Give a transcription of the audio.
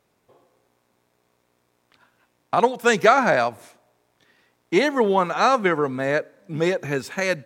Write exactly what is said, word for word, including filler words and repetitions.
I don't think I have. Everyone I've ever met, met has had